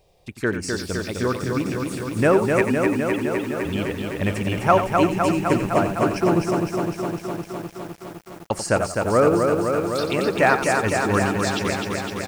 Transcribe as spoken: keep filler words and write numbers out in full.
security system at your convenience. No, no, no, no, no, no, needed. And if you need help, A D T can provide virtual self-setup rows and adapts as your needs change.